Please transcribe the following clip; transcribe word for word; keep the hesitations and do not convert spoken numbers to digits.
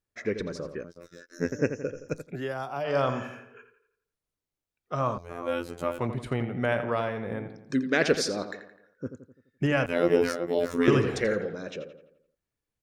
contradicting myself yet. yeah, I um. Oh man, that is a tough one between Matt Ryan and. The matchups suck. yeah, they're both all three really a terrible matchup.